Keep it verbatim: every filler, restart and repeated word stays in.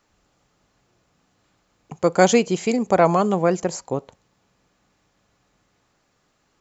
покажите фильм по роману вальтер скотт